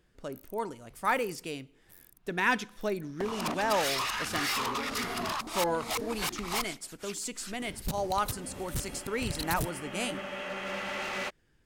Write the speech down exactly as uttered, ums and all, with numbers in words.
played poorly. Like Friday's game, the Magic played really well, essentially, for forty-two minutes. But those six minutes, Paul Watson scored six threes, and that was the game.